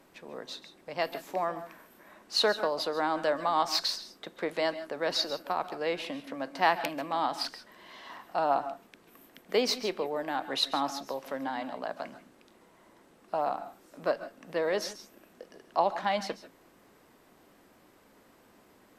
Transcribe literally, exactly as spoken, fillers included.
towards. They had to form circles around their mosques to prevent the rest of the population from attacking the mosque. Uh, these people were not responsible for nine eleven. Uh, but there is all kinds of